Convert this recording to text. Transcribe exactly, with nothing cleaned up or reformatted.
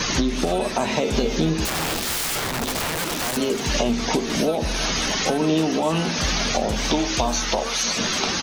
Before I had the internet and could walk only one or two bus stops.